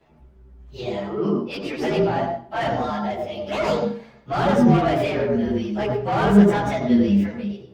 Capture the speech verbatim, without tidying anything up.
Yeah, ooh, interesting, by, by a lot, I think. Really? Vaughn is one of my favorite movies. Like, Vaughn is a top ten movie for me.